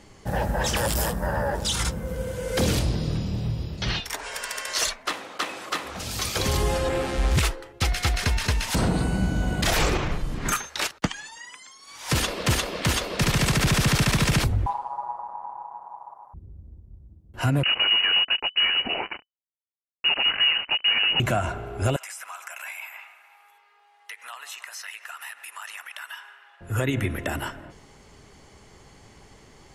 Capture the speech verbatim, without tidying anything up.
हमें का गलत इस्तेमाल कर रहे हैं। टेक्नोलॉजी का सही काम है बीमारियां मिटाना, गरीबी मिटाना।